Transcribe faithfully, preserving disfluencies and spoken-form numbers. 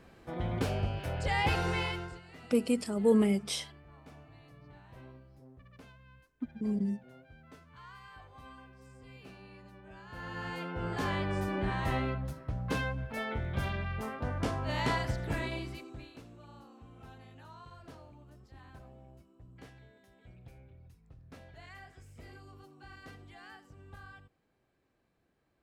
पे की था वो मैच। हम्म,